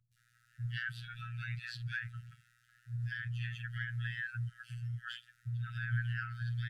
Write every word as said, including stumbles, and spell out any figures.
Absolutely despicable that gingerbread men are forced to live in houses made